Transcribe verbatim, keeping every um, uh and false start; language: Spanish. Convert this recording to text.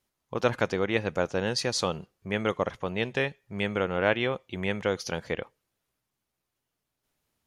Otras categorías de pertenencia son: miembro correspondiente, miembro honorario y miembro extranjero.